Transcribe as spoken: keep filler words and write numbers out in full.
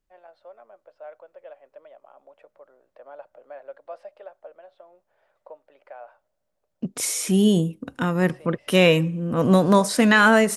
En la zona me empecé a dar cuenta que la gente me llamaba mucho por el tema de las palmeras. Lo que pasa es que las palmeras son complicadas. Sí, a ver, Sí, ¿por qué? No, no, no sé nada de